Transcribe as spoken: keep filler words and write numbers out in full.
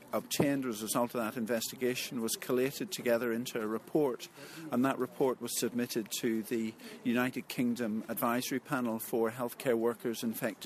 obtained as a result of that investigation was collated together into a report, and that report was submitted to the United Kingdom Advisory Panel for Healthcare Workers Infected